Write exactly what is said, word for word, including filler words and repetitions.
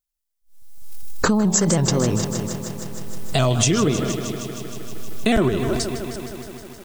Coincidentally, Algeria, Arid,